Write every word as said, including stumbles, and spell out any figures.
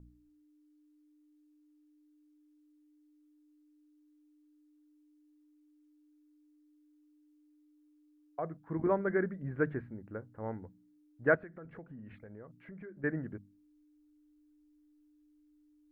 Abi Kurgulanma Garibi izle kesinlikle, tamam mı? Gerçekten çok iyi işleniyor. Çünkü dediğim gibi